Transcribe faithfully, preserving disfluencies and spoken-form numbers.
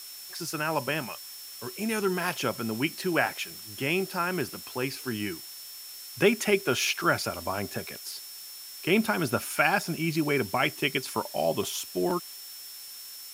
Texas and Alabama, or any other matchup in the week two action, Game Time is the place for you. They take the stress out of buying tickets. Game Time is the fast and easy way to buy tickets for all the sport,